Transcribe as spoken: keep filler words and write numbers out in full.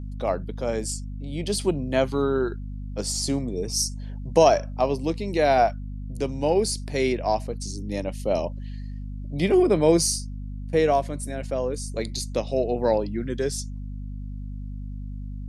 guard, because you just would never assume this. But I was looking at the most paid offenses in the N F L. Do you know who the most paid offense in the N F L is? Like, just the whole overall unit is?